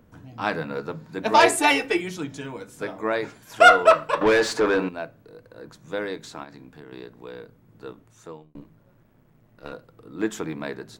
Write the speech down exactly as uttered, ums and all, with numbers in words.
I don't know. The, the if great, I say it, they usually do it. So. The great thrill. We're still in that uh, very exciting period where the film uh, literally made its